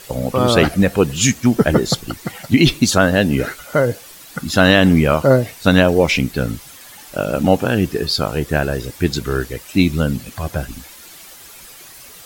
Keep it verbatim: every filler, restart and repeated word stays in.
Toronto, ah, ça ne tenait pas du tout à l'esprit. Lui, il s'en allait à New York. Ouais. Il s'en allait à New York. Ouais. Il s'en allait à Washington. Euh, mon père était, ça aurait été à l'aise à Pittsburgh, à Cleveland, mais pas à Paris.